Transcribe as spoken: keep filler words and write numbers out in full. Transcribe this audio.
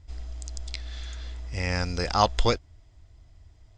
And the output